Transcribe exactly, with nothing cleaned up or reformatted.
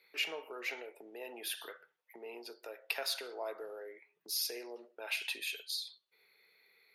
The original version of the manuscript remains at the Kester Library in Salem, Massachusetts.